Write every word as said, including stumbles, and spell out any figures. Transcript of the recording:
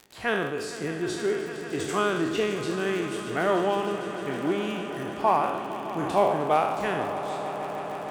cannabis industry is trying to change the names marijuana and weed and pot when talking about cannabis.